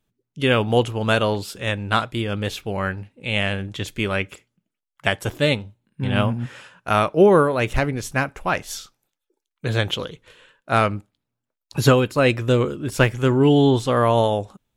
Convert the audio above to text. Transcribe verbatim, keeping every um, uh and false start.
you know, multiple medals and not be a Mistborn and just be like, that's a thing, you mm. know, uh, or like having to snap twice, essentially. Um, so it's like the it's like the rules are all